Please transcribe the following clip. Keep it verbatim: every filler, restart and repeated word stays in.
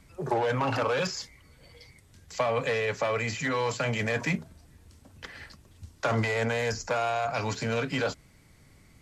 Rubén Manjarres, Fa, eh, Fabricio Sanguinetti, también está Agustín Iras.